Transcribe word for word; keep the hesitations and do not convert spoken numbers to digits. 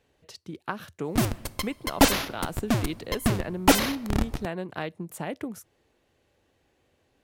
Die Achtung, mitten auf der Straße steht es in einem mini, mini kleinen alten Zeitungs